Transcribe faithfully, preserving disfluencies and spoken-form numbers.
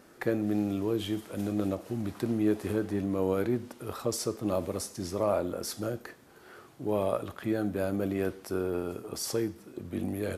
كان من الواجب أننا نقوم بتنمية هذه الموارد خاصة عبر استزراع الأسماك والقيام بعملية الصيد بالمياه